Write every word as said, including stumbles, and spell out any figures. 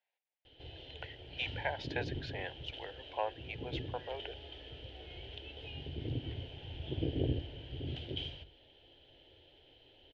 He passed his exams, whereupon he was promoted.